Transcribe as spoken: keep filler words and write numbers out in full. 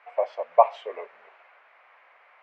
face à Barcelone.